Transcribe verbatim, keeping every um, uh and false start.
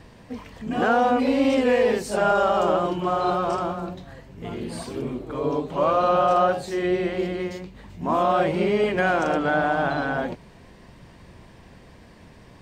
नमिरेसम्म यीशुको पछि महिनालाई